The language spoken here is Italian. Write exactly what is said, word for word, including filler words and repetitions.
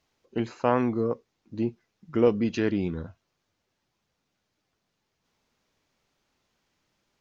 Il fango di globigerina.